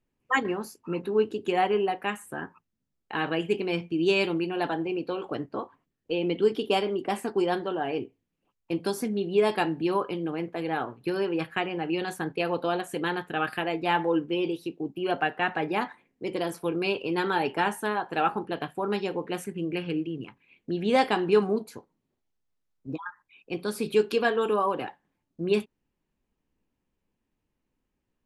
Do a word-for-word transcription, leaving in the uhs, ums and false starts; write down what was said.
años me tuve que quedar en la casa, a raíz de que me despidieron, vino la pandemia y todo el cuento, eh, me tuve que quedar en mi casa cuidándolo a él. Entonces mi vida cambió en noventa grados. Yo de viajar en avión a Santiago todas las semanas, trabajar allá, volver ejecutiva para acá, para allá, me transformé en ama de casa, trabajo en plataformas y hago clases de inglés en línea. Mi vida cambió mucho, ¿ya? Entonces, ¿yo qué valoro ahora? Mi